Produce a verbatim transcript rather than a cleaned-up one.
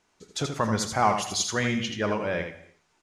took from his pouch the strange yellow egg.